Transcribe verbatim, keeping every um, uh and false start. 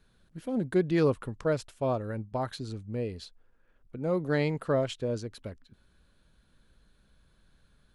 We found a good deal of compressed fodder and boxes of maize, but no grain crushed as expected.